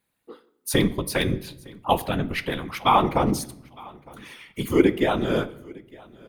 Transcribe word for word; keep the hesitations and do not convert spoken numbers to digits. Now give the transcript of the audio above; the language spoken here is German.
zehn Prozent auf deine Bestellung sparen kannst. Ich würde gerne